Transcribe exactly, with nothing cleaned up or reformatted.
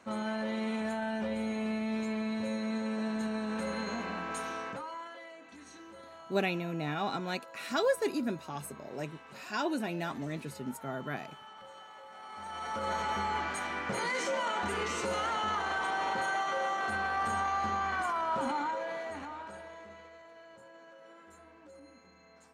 Hare What I know now, I'm like, how is that even possible? Like, how was I not more interested in Skara Brae?